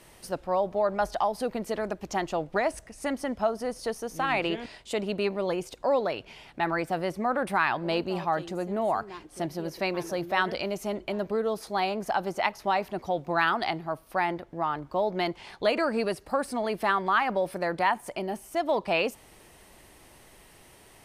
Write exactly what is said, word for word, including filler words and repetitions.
The parole board must also consider the potential risk Simpson poses to society mm-hmm. should he be released early. Memories of his murder trial may be hard to ignore. Simpson was famously found innocent in the brutal slayings of his ex-wife Nicole Brown and her friend Ron Goldman. Later, he was personally found liable for their deaths in a civil case.